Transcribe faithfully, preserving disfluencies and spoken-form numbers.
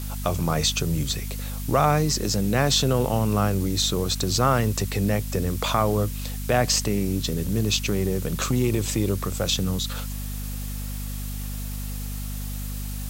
of Maestro Music. Rise is a national online resource designed to connect and empower backstage and administrative and creative theater professionals